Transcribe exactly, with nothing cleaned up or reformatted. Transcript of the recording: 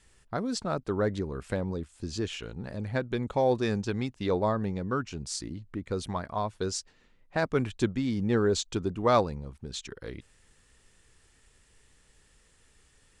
I was not the regular family physician and had been called in to meet the alarming emergency because my office happened to be nearest to the dwelling of Mister A.